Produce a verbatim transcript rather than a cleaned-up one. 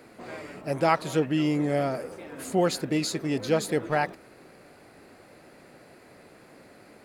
And doctors are being uh, forced to basically adjust their practice.